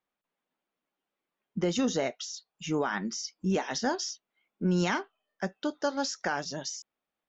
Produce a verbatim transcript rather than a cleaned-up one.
De Joseps, Joans i ases, n'hi ha a totes les cases.